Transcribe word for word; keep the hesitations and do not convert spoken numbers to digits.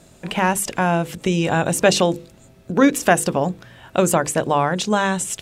Cast of the uh, a special Roots Festival, Ozarks at Large, last